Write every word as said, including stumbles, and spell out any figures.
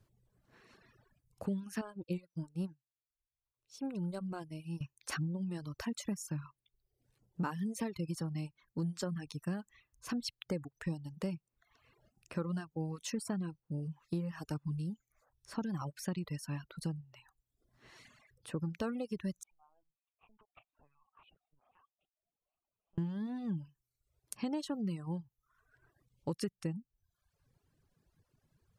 공삼일공님, 십육 년 만에 장롱면허 탈출했어요. 마흔 살 되기 전에 운전하기가 삼십 대 목표였는데 결혼하고 출산하고 일하다 보니 서른아홉 살이 돼서야 도전했네요. 조금 떨리기도 했지만 행복했어요. 하셨습니다. 음, 해내셨네요. 어쨌든